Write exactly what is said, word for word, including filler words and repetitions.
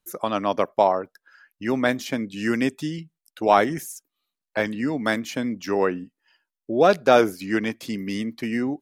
on another part. You mentioned unity twice, and you mentioned joy. What does unity mean to you,